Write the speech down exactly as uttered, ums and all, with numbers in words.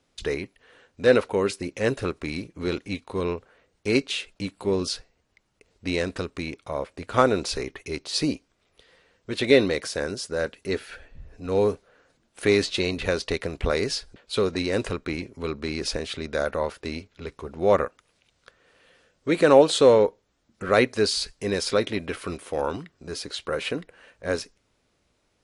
state, then of course the enthalpy will equal H equals the enthalpy of the condensate, H C, which again makes sense that if no phase change has taken place, so the enthalpy will be essentially that of the liquid water. We can also write this in a slightly different form, this expression, as